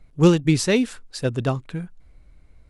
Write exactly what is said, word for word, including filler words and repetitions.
"Will it be safe?" said the doctor.